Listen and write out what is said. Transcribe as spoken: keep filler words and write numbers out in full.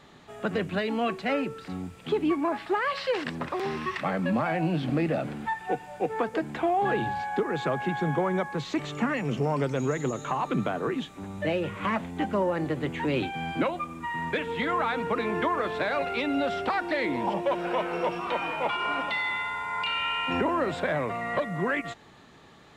But they play more tapes. Give you more flashes. Oh. My mind's made up. Oh, oh, but the toys. Duracell keeps them going up to six times longer than regular carbon batteries. They have to go under the tree. Nope. This year I'm putting Duracell in the stocking. Duracell, a great...